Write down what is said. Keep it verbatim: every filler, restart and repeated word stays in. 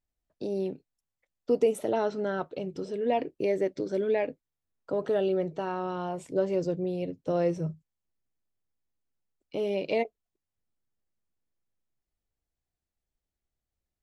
y tú te instalabas una app en tu celular y desde tu celular como que lo alimentabas, lo hacías dormir, todo eso. Eh, era-